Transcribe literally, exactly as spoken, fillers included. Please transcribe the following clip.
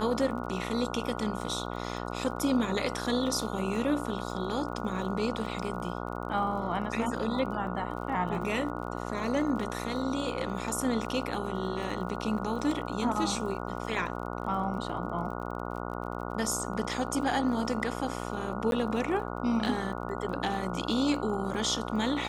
باودر بيخلي الكيكة تنفش. حطي معلقة خل صغيرة في الخلاط مع البيض والحاجات دي. اه انا سمعت عايزة اقولك الموضوع ده فعلا. بجد فعلا بتخلي محسن الكيك او ال- البيكنج باودر ينفش اه ويتفاعل. اه ما شاء الله. بس بتحطي بقى المواد الجافة في بولة بره. مم. آه بتبقى دقيق ورشة ملح